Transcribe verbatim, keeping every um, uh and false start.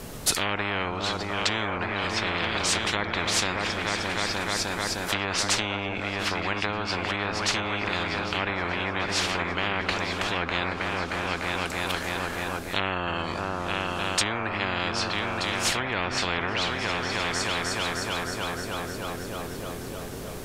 Audio was doomed to subtractive synth, V S T for Windows and V S T and audio units for Mac plugin. Um, Dune has three oscillators.